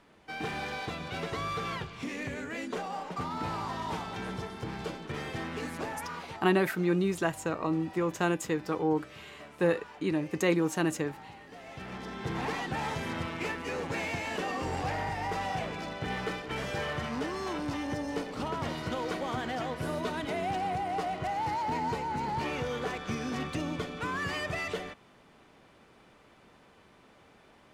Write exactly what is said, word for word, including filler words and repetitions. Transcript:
And I know from your newsletter on the alternative dot org that, you know, the Daily Alternative,